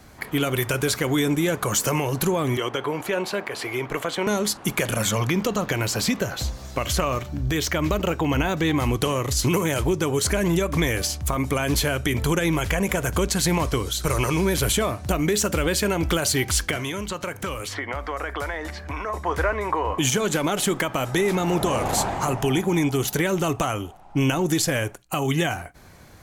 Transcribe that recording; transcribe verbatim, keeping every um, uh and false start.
I la veritat és que avui en dia costa molt trobar un lloc de confiança que siguin professionals i que et resolguin tot el que necessites. Per sort, des que em van recomanar B M Motors, no he hagut de buscar enlloc més. Fan planxa, pintura i mecànica de cotxes i motos. Però no només això. També s'atreveixen amb clàssics, camions o tractors. Si no t'ho arreglen ells, no podrà ningú. Jo ja marxo cap a B M Motors, al polígon industrial del Pal. nau disset, a Ullà.